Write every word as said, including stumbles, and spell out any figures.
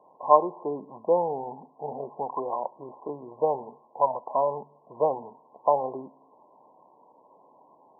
How do you say then in Haitian Creole? You say then one more time, then finally